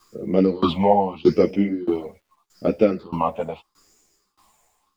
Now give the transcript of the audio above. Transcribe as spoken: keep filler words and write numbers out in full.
Euh, malheureusement, j'ai pas pu euh, atteindre ma hadaf.